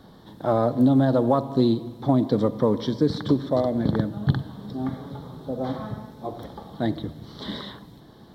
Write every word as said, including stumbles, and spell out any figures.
Uh, no matter what the point of approach. Is this too far? Maybe I'm... No? Is that right? Okay, thank you.